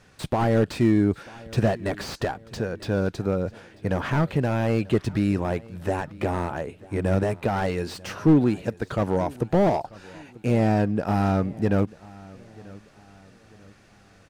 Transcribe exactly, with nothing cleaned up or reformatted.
aspire to to that next step, to, to to the, you know, how can I get to be like that guy? You know, that guy has truly hit the cover off the ball. And, um, you know,